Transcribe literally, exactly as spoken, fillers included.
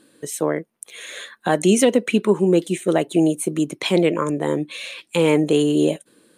the sort. Uh, these are the people who make you feel like you need to be dependent on them, and they